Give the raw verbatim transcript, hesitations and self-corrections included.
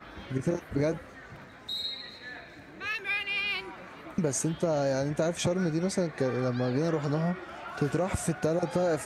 بجد. بس انت يعني انت عارف شرم دي مثلا ك... لما جينا رحناها تتراح في التلاتة